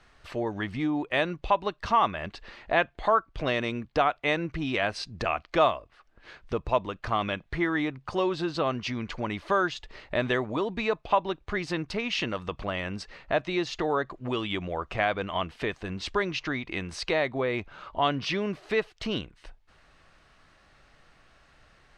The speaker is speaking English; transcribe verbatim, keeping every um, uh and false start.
for review and public comment at park planning dot n p s dot gov. The public comment period closes on June twenty-first, and there will be a public presentation of the plans at the historic William Moore Cabin on fifth and Spring Street in Skagway on June fifteenth.